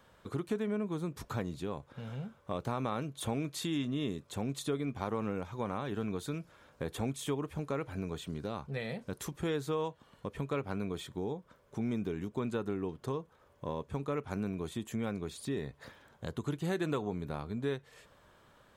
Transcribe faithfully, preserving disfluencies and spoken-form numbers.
그렇게 되면 그것은 북한이죠. 음. 어, 다만 정치인이 정치적인 발언을 하거나 이런 것은 정치적으로 평가를 받는 것입니다. 네. 투표에서 평가를 받는 것이고 국민들, 유권자들로부터 어, 평가를 받는 것이 중요한 것이지 또 그렇게 해야 된다고 봅니다. 근데